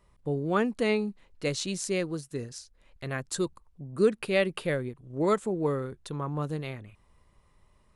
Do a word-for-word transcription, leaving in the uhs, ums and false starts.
But one thing that she said was this, and I took good care to carry it word for word to my mother and Annie.